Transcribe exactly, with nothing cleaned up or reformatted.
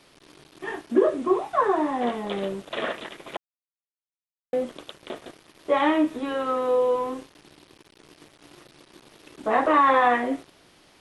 Good boy. Thank you. Bye-bye.